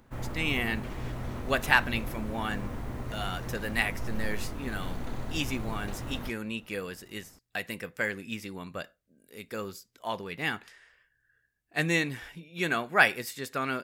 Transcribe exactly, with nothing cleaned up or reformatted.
understand what's happening from one uh, to the next, and there's, you know, easy ones. Ikkyo Nikkyo is, is, I think, a fairly easy one, but it goes all the way down. And then, you know, right, it's just on a